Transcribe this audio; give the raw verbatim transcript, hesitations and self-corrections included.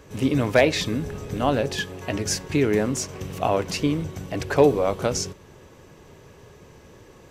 The innovation, knowledge and experience of our team and co-workers